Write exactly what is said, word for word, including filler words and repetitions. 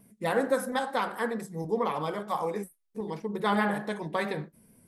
يعني انت سمعت عن انمي اسمه هجوم العمالقه او الاسم المشهور بتاعه يعني اتاك اون تايتن؟